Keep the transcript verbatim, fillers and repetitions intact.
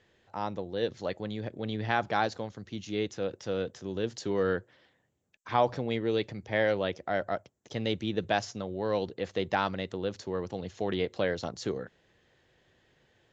on the live. Like when you when you have guys going from P G A to to to the live tour, how can we really compare? Like, are, are can they be the best in the world if they dominate the live tour with only forty-eight players on tour?